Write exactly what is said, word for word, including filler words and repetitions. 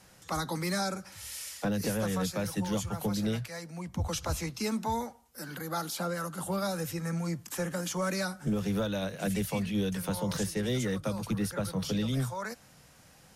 À l'intérieur, il n'y avait pas assez de joueurs pour combiner. Le rival a, a défendu de façon très serrée, il n'y avait pas beaucoup d'espace entre les lignes.